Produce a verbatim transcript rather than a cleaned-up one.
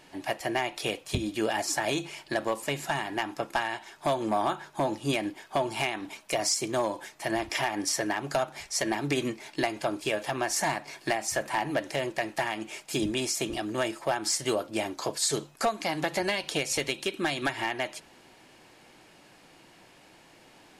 พัฒนาเขตที่อยู่อาศัยระบบไฟฟ้าน้ำประปาห้องหมอห้องเรียนห้องแฮมคาสิโนธนาคารสนามกอล์ฟสนามบินแหล่งท่องเที่ยวธรรมชาติและสถานบันเทิงต่างๆที่มีสิ่งอำนวยความสะดวกอย่างครบสุดโครงการพัฒนาเขตเศรษฐกิจใหม่มหานคร